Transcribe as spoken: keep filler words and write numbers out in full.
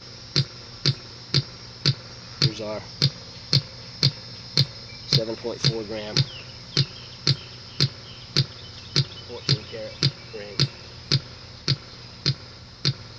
Here's our seven point four gram fourteen karat ring.